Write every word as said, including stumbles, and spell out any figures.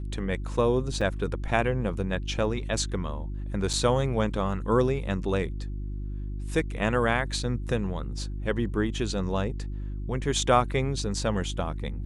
to make clothes after the pattern of the Netchelli Eskimo, and the sewing went on early and late. Thick anoraks and thin ones, heavy breeches and light, winter stockings and summer stockings.